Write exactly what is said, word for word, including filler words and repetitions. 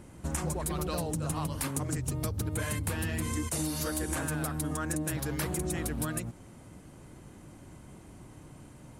Walking my dog, the holler. I'ma hit you up with the bang bang. You fools recognize the lock, we running things and make it change and running.